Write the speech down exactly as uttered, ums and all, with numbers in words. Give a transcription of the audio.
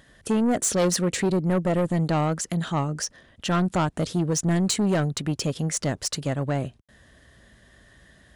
Seeing that slaves were treated no better than dogs and hogs, John thought that he was none too young to be taking steps to get away.